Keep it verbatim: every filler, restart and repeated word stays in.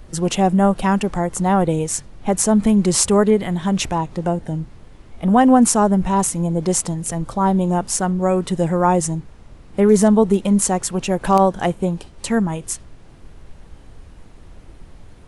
which have no counterparts nowadays, had something distorted and hunchbacked about them, and when one saw them passing in the distance and climbing up some road to the horizon, they resembled the insects which are called, I think, termites.